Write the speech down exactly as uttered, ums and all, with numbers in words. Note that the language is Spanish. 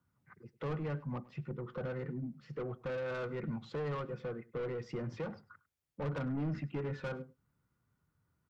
historia, como si que te gustara ver, si te gusta ver museos, ya sea de historia, de ciencias, o también si quieres algo